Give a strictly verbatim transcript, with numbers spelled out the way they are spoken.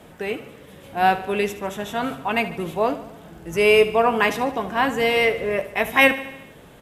police প্রশাসন অনেক দুর্বল যে বরং নাইসাও তংখা যে এফআইআর